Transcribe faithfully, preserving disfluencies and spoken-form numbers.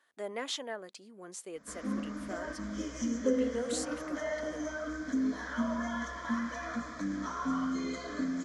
Their nationality, once they had set foot in France, would be no safeguard to them.